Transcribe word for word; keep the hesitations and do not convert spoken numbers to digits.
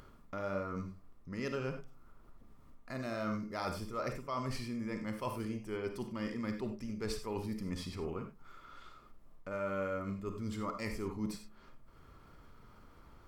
Um, meerdere. En um, ja, er zitten wel echt een paar missies in die denk ik mijn favoriete, tot mijn, in mijn top tien beste Call of Duty missies horen. Um, dat doen ze gewoon echt heel goed.